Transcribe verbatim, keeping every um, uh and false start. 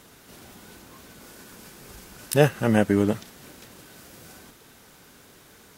Yeah, I'm happy with it.